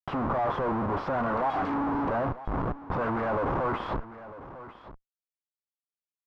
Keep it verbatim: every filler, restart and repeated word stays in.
cross over the center line, okay? So we have a first